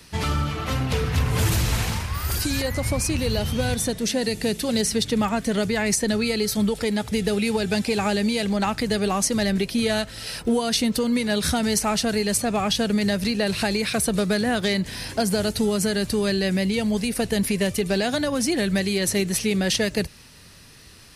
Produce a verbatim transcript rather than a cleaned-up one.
في تفاصيل الأخبار، ستشارك تونس في اجتماعات الربيع السنوية لصندوق النقد الدولي والبنك العالمي المنعقدة بالعاصمة الأمريكية واشنطن من الخامس عشر إلى السابع عشر من أبريل الحالي حسب بلاغ أصدرته وزارة المالية، مضيفة في ذات البلاغ أن وزير المالية سيد سليم شاكر